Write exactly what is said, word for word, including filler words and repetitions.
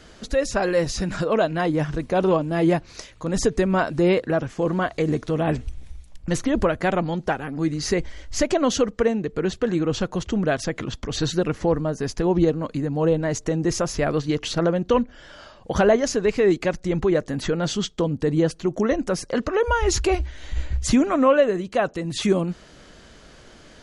Ustedes al senador Anaya, Ricardo Anaya, con este tema de la reforma electoral. Me escribe por acá Ramón Tarango y dice: sé que no sorprende, pero es peligroso acostumbrarse a que los procesos de reformas de este gobierno y de Morena estén desaseados y hechos al aventón. Ojalá ya se deje dedicar tiempo y atención a sus tonterías truculentas. El problema es que si uno no le dedica atención,